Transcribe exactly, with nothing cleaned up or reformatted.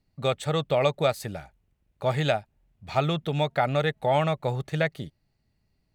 ଗଛରୁ ତଳକୁ ଆସିଲା, କହିଲା, ଭାଲୁ ତୁମ କାନରେ କଅଣ କହୁଥିଲା କି?